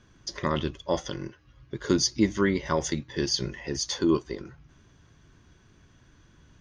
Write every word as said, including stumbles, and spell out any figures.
planted often because every healthy person has two of them.